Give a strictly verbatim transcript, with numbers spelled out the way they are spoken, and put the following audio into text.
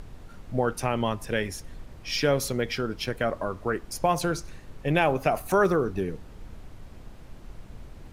more time on today's show. So make sure to check out our great sponsors. And now, without further ado,